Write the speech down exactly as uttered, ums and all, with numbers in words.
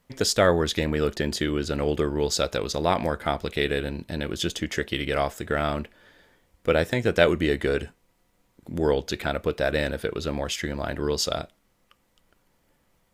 The Star Wars game we looked into was an older rule set that was a lot more complicated, and, and it was just too tricky to get off the ground. But I think that that would be a good world to kind of put that in if it was a more streamlined rule set.